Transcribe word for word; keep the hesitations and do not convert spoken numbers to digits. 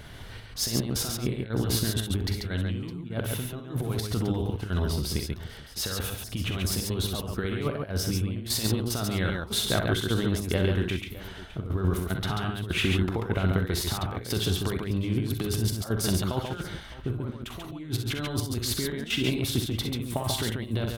Saint Louis on the Air listeners will get to hear a new, yet familiar voice to the local journalism scene. Sarah Fefke joined Saint Louis Public Radio as the new Saint Louis on the Air host after serving as the editor of the Riverfront Times, where she reported on various topics such as breaking news, business, arts, and culture. With more than twenty years of journalism experience, she aims to continue fostering in-depth